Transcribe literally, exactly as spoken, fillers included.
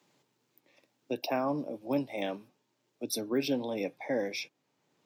The town of Windham was originally a parish.